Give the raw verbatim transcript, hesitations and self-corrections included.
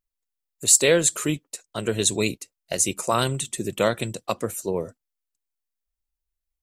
The stairs creaked under his weight as he climbed to the darkened upper floor.